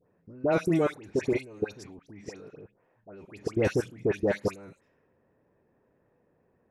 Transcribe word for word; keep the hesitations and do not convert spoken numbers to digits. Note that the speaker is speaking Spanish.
Lástima que este pequeño no hace justicia a lo que solía ser su historia Conan.